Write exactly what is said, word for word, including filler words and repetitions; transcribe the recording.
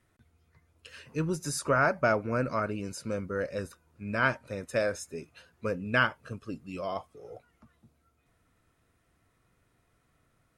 It was described by one audience member as "not fantastic, but not completely awful".